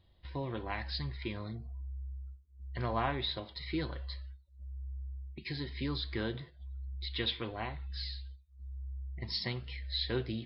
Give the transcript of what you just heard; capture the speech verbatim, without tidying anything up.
for a relaxing feeling and allow yourself to feel it, because it feels good to just relax and sink so deep